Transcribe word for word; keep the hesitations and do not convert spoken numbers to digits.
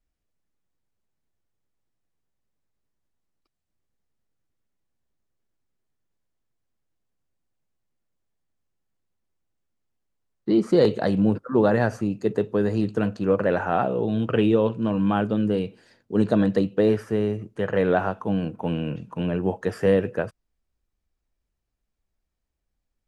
Sí, sí, hay, hay muchos lugares así que te puedes ir tranquilo, relajado, un río normal donde únicamente hay peces, te relajas con, con, con el bosque cerca.